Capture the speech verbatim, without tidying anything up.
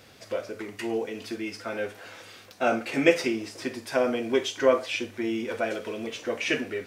experts have been brought into these kind of um, committees to determine which drugs should be available and which drugs shouldn't be